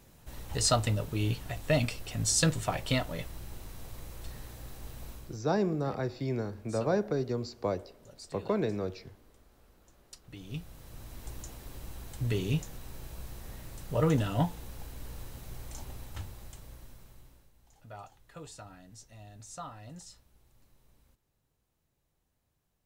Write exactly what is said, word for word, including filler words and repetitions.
is something that we, I think, can simplify, can't we? Взаимно, Афина. Давай пойдем спать. Спокойной ночи. B. B. What do we know about cosines and sines?